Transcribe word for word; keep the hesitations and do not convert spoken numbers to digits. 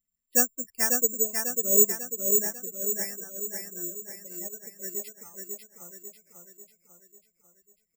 Just as Captain Wilson rode and rode after the ran out of the British colonies.